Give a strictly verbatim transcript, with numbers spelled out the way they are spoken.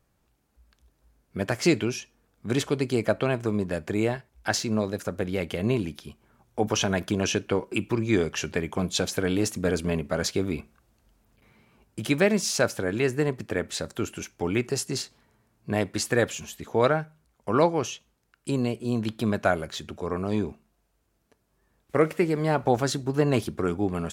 Μεταξύ τους βρίσκονται και εκατόν εβδομήντα τρία ασυνόδευτα παιδιά και ανήλικοι, όπως ανακοίνωσε το Υπουργείο Εξωτερικών της Αυστραλίας την περασμένη Παρασκευή. Η κυβέρνηση της Αυστραλίας δεν επιτρέπει σε αυτούς τους πολίτες της να επιστρέψουν στη χώρα. Ο λόγος είναι η Ινδική μετάλλαξη του κορονοϊού. Πρόκειται για μια απόφαση που δεν έχει προηγούμενο